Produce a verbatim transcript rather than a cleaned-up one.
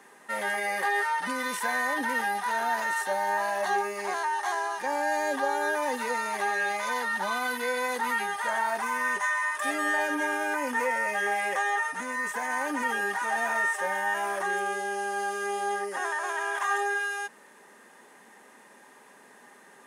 बिरसनी बसारे कावाये भोयेरी कारी तिलमये बिरसनी बसारे।